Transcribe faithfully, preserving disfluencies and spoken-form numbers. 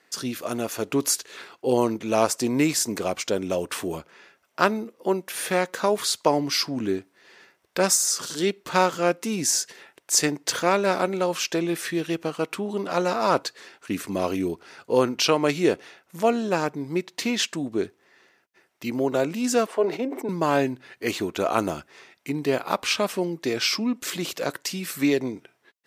rief Anna verdutzt und las den nächsten Grabstein laut vor. An- und Verkaufsbaumschule. Das Reparadies. Zentrale Anlaufstelle für Reparaturen aller Art, rief Mario. Und schau mal hier, Wollladen mit Teestube. Die Mona Lisa von hinten malen, echote Anna. In der Abschaffung der Schulpflicht aktiv werden.